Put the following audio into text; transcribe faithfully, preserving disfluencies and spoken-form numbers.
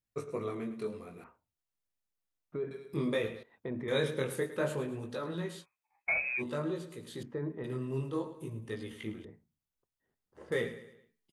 por la mente humana. B. Entidades perfectas o inmutables, mutables que existen en un mundo inteligible. C.